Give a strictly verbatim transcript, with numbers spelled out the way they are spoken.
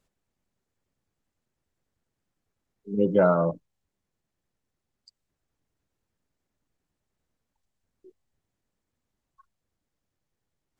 Legal.